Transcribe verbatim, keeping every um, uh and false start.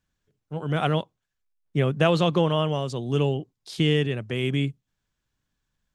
I don't remember. I don't, you know, that was all going on while I was a little kid and a baby.